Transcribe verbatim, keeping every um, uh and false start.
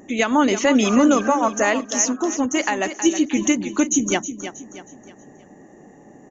particulièrement les familles monoparentales qui sont confrontées à la difficulté du quotidien.